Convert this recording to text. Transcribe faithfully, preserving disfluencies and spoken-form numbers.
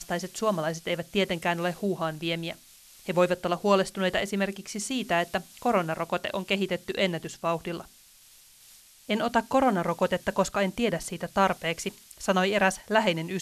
vastaiset suomalaiset eivät tietenkään ole huuhaan viemiä. He voivat olla huolestuneita esimerkiksi siitä, että koronarokote on kehitetty ennätysvauhdilla. En ota koronarokotetta, koska en tiedä siitä tarpeeksi, sanoi eräs läheinen